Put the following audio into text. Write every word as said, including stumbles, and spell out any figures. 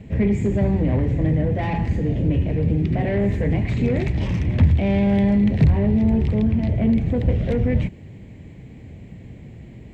Criticism, we always want to know that so we can make everything better for next year. And I will go ahead and flip it over to